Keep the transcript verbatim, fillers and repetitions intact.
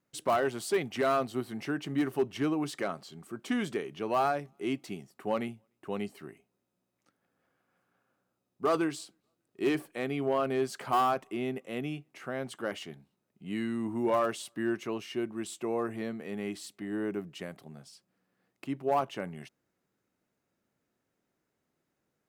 Spires of Saint John's Lutheran Church in beautiful Gila, Wisconsin, for Tuesday, July eighteenth, twenty twenty-three. Brothers, if anyone is caught in any transgression, you who are spiritual should restore him in a spirit of gentleness. Keep watch on yourself.